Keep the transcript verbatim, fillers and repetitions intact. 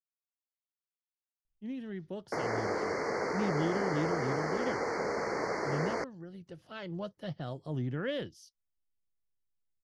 You need to read books on leadership. You need leader, leader, leader, leader. And they never really define what the hell a leader is.